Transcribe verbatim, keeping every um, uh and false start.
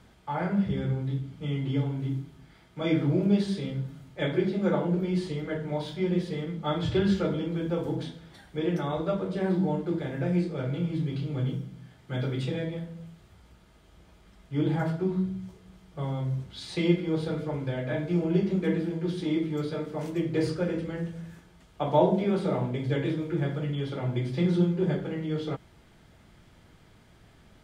I am here only, in India only. My room is same. Everything around me is same. Atmosphere is same. I'm still struggling with the books. मेरे नाल दा बच्चा has gone to Canada. He's earning. He's making money. मैं तो पीछे रह गया. You'll have to um, save yourself from that. And the only thing that is going to save yourself from the discouragement about your surroundings, that is going to happen in your surroundings. Things going to happen in your surroundings.